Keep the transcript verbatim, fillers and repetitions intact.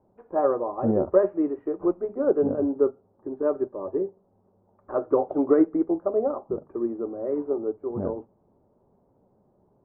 pair of eyes, yeah. fresh leadership would be good. And, yeah. and the Conservative Party has got some great people coming up, the yeah. Theresa Mays and the George yeah. Osborne.